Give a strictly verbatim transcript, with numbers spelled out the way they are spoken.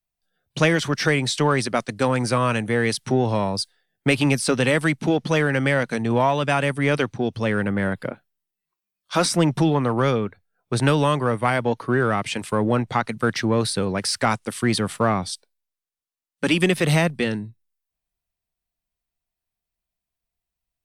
Players were trading stories about the goings-on in various pool halls, making it so that every pool player in America knew all about every other pool player in America. Hustling pool on the road was no longer a viable career option for a one-pocket virtuoso like Scott the Freezer Frost. But even if it had been,